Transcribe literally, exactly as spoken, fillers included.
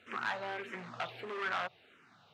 islands affluent